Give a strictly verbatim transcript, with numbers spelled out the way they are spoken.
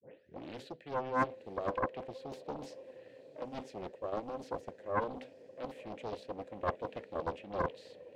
V is superior to large optical systems and meets the requirements of the current and future semiconductor technology nodes.